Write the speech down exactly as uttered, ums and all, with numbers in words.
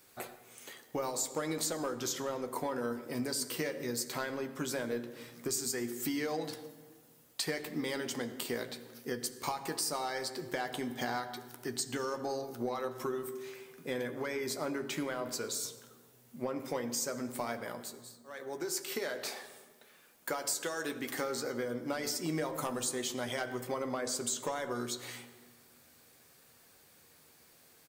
Well, spring and summer are just around the corner, and this kit is timely presented. This is a field tick management kit. It's pocket-sized, vacuum-packed, it's durable, waterproof, and it weighs under two ounces, one point seven five ounces. All right, well, this kit got started because of a nice email conversation I had with one of my subscribers.